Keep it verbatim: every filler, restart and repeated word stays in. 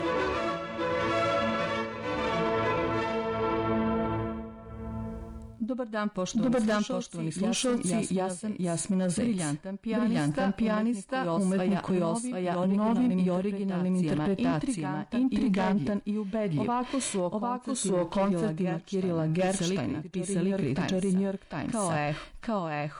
Dobar dan, poštovani, Dobar dan, poštovani slušalci, ja sam Jasmina Zec, briljantan pijanista, pijanista umetnik koji osvaja novim i originalnim interpretacijama, intrigantan i ubedljiv. Ovako su o, Ovako su o koncertima Kirila Gerštajna pisali kritičari New York Timesa, kao eho, kao eho.